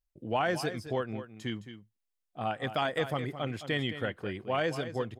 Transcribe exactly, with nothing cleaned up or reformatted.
why is it important to, uh, if I if I'm understanding you correctly, why is it important to